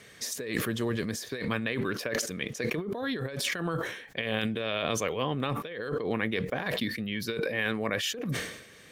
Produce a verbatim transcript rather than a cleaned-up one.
State for Georgia, Mississippi State, my neighbor texted me. It's like, can we borrow your hedge trimmer? And uh, I was like, well, I'm not there, but when I get back, you can use it. And what I should have